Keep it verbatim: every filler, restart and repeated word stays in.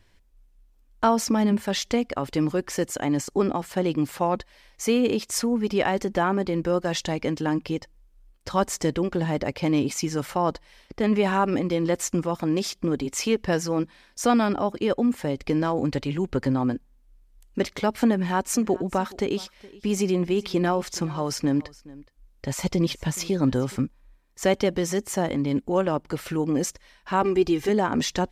Aus meinem Versteck auf dem Rücksitz eines unauffälligen Ford sehe ich zu, wie die alte Dame den Bürgersteig entlang geht. Trotz der Dunkelheit erkenne ich sie sofort, denn wir haben in den letzten Wochen nicht nur die Zielperson, sondern auch ihr Umfeld genau unter die Lupe genommen. Mit klopfendem Herzen beobachte ich, wie sie den Weg hinauf zum Haus nimmt. Das hätte nicht passieren dürfen. Seit der Besitzer in den Urlaub geflogen ist, haben wir die Villa am Stadtrand